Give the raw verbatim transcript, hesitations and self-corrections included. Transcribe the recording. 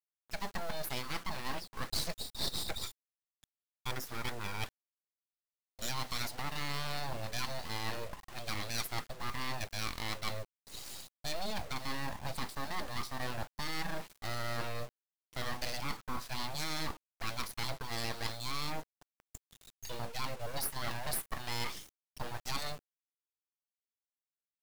teman-teman saya apa harus harus barang ya bahas barang kemudian um, menjalani satu barang gitu ya uh, dan ini dalam Wicaksono adalah seorang dokter um, kalau dilihat profilnya banyak sekali pengalamannya kemudian dulu setelah lulus pernah kemudian